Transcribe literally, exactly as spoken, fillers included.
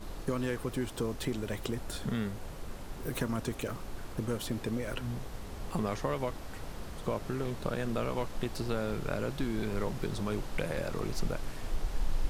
Ja, ni har ju fått ut tillräckligt. Mm. Det kan man tycka. Det behövs inte mer. Mm. Annars har det varit skapligt lugnt. Enda har varit lite så här, är det du Robin som har gjort det här och lite sådär.